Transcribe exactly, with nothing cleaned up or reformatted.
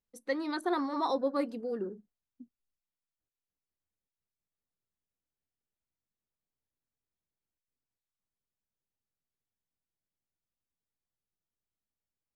مستني مثلا ماما او بابا يجيبوله.